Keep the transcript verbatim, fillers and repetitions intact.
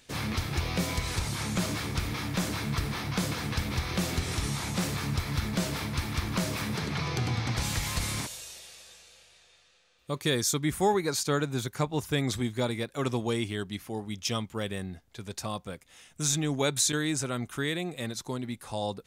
Okay, so before we get started, there's a couple of things we've got to get out of the way here before we jump right in to the topic. This is a new web series that I'm creating, and it's going to be called